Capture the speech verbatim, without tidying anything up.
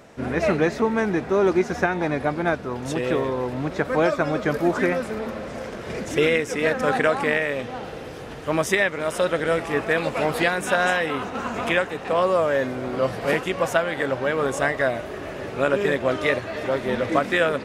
Es un resumen de todo lo que hizo Sanga en el campeonato, mucho, sí. mucha fuerza, mucho empuje. Sí, sí, esto creo que, como siempre, nosotros creo que tenemos confianza y, y creo que todos los equipos saben que los huevos de Sanga no los tiene cualquiera. Creo que los partidos